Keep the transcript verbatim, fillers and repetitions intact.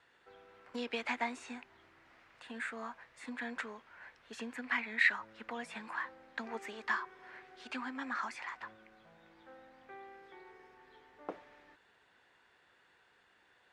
你也别太担心，听说新专主已经增派人手，也拨了钱款，等物资一到，一定会慢慢好起来的。